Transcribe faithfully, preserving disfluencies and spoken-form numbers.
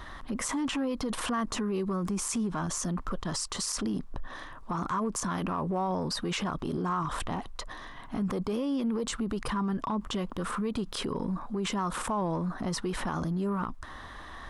Exaggerated flattery will deceive us and put us to sleep, while outside our walls we shall be laughed at, and the day in which we become an object of ridicule we shall fall as we fell in Europe.